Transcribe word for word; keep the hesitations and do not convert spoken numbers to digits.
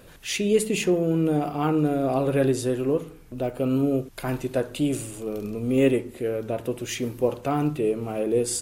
Și este și un an al realizărilor, dacă nu cantitativ, numeric, dar totuși importante, mai ales